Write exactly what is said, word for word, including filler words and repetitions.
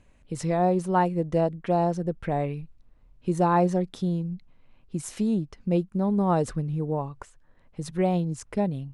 His hair is like the dead grass of the prairie. His eyes are keen. His feet make no noise when he walks. His brain is cunning.